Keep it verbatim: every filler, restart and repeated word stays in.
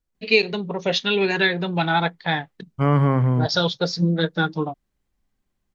कि एकदम प्रोफेशनल वगैरह एकदम बना रखा है, हाँ हाँ हाँ। वैसा उसका सीन रहता है थोड़ा।